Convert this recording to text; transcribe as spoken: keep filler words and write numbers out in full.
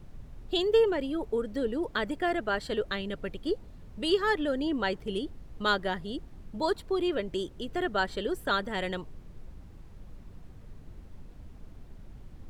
హిందీ మరియు ఉర్దూలు అధికార భాషలు అయినప్పటికీ, బీహార్లోని మైథిలి, మాగాహి, భోజ్పురి వంటి ఇతర భాషలు సాధారణం.